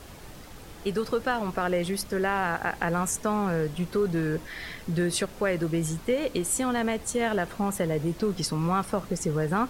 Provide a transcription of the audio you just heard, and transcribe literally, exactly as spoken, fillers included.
Et d'autre part, on parlait juste là, à, à l'instant, euh, du taux de, de surpoids et d'obésité. Et si en la matière, la France, elle a des taux qui sont moins forts que ses voisins,